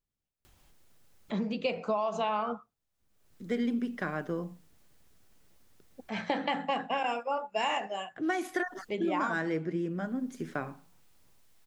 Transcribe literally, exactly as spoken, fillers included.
Di che cosa? Dell'impiccato. Va bene, Ma è strano vediamo. male prima, non si fa.